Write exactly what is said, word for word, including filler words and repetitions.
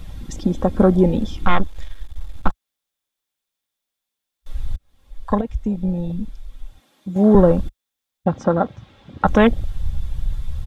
tak rodinných. A, a kolektivní vůli pracovat. A to je